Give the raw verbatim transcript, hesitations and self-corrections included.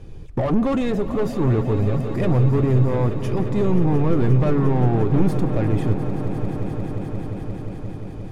먼 거리에서 크로스 올렸거든요. 꽤 먼 거리에서 쭉 띄운 공을 왼발로 논스톱 발리슛